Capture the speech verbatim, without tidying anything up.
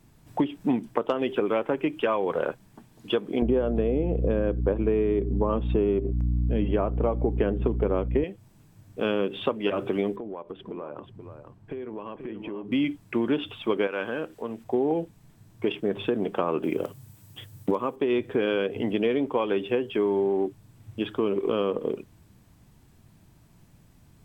कुछ पता नहीं चल रहा था कि क्या हो रहा है। जब इंडिया ने पहले वहाँ से यात्रा को कैंसिल करा के सब यात्रियों को वापस बुलाया बुलाया फिर वहाँ पे जो भी टूरिस्ट्स वगैरह हैं उनको कश्मीर से निकाल दिया। वहाँ पे एक इंजीनियरिंग कॉलेज है जो जिसको